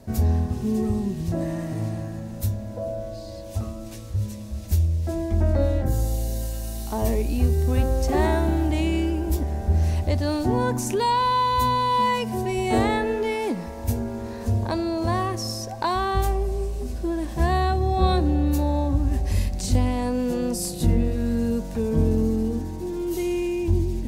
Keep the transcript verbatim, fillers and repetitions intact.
romance. Are you pretending it looks like the ending? Unless I could have one more chance to prove indeed